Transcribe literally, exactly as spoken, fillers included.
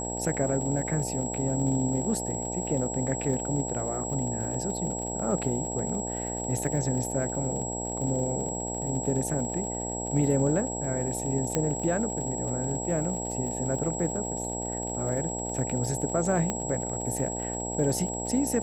sacar alguna canción que a mí me guste, ¿sí? Que no tenga que ver con mi trabajo ni nada de eso, sino, ah, ok, bueno, esta canción está como, como interesante, miremosla, a ver si es en el piano, pues miremosla en el piano, si es en la trompeta, pues a ver, saquemos este pasaje, bueno, lo que sea, pero sí, sí se